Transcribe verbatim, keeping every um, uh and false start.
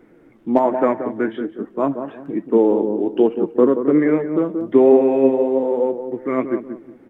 Малшансът беше с нас и то от още от първата минута до последната